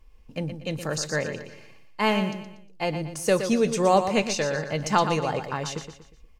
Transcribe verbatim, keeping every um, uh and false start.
in, in, in first grade. And, and so he would draw a picture and tell me like, I should